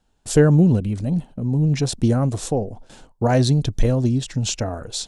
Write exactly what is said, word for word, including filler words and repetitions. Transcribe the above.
A fair moonlit evening, a moon just beyond the full, rising to pale the eastern stars.